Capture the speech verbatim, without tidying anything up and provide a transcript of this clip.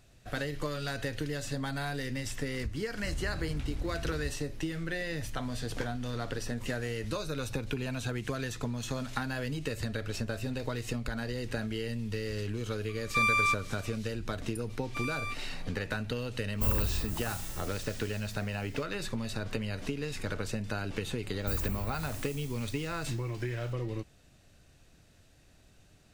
Para ir con la tertulia semanal en este viernes ya veinticuatro de septiembre, estamos esperando la presencia de dos de los tertulianos habituales, como son Ana Benítez en representación de Coalición Canaria y también de Luis Rodríguez en representación del Partido Popular. Entre tanto, tenemos ya a dos tertulianos también habituales, como es Artemi Artiles, que representa al P S O E y que llega desde Mogán. Artemi, buenos días. Buenos días, Álvaro. Buenos